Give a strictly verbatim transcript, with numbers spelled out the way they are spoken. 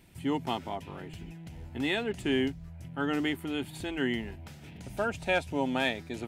fuel pump operation. And the other two are going to be for the sender unit. The first test we'll make is